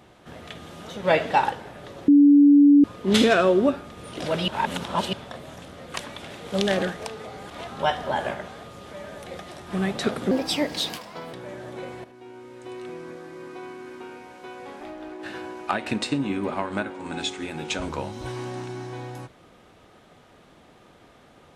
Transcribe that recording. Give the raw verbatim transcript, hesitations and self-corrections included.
To write God. No. What do you write? A letter. What letter? When I took from the church. I continue our medical ministry in the jungle.